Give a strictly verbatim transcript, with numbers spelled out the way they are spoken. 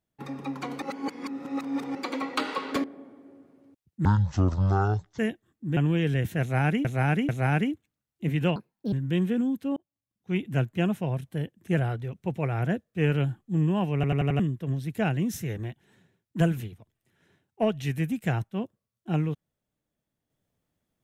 Bentornate, Emanuele Ferrari, Ferrari, Ferrari, e vi do il benvenuto qui dal pianoforte di Radio Popolare per un nuovo lavoro musicale insieme dal vivo. Oggi dedicato allo